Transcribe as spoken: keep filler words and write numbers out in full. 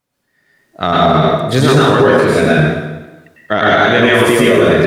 Um, just not worth it for them. Or I don't feel that